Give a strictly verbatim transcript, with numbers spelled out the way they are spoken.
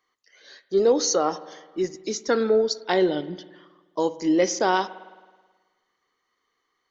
Ginosa is the easternmost island of the Lesser